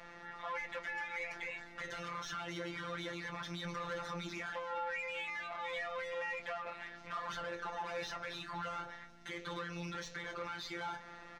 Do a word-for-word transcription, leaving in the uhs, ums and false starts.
Movimiento permanente de Don Rosario y Gloria y demás miembros de la familia. Vamos a ver cómo va esa película que todo el mundo espera con ansiedad.